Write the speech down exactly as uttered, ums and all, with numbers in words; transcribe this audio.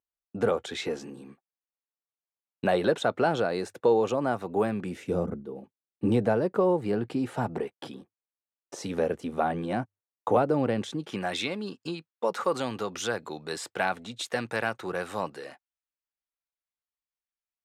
Droczy się z nim. Najlepsza plaża jest położona w głębi fiordu, niedaleko wielkiej fabryki. Sivert i Vanya kładą ręczniki na ziemi i podchodzą do brzegu, by sprawdzić temperaturę wody.